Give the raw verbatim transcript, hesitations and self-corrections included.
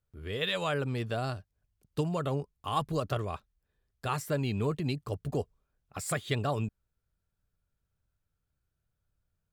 వేరే వాళ్ళ మీద తుమ్మడం ఆపు అథర్వ. కాస్త నీ నోటిని కప్పుకో. అసహ్యంగా ఉంది.